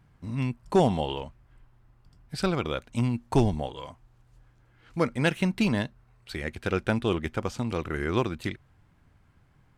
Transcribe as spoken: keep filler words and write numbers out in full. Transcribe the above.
Incómodo. Esa es la verdad, incómodo. Bueno, en Argentina, sí, hay que estar al tanto de lo que está pasando alrededor de Chile.